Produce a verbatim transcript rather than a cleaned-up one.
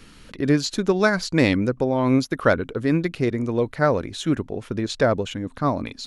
It is to the last name that belongs the credit of indicating the locality suitable for the establishing of colonies.